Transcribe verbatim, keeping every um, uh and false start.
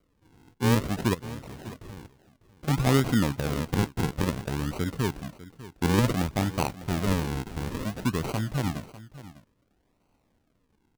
因为不是来但它会是有的人会有这两个人生课题，有没有什么方法可以让我们从一次的伤痛里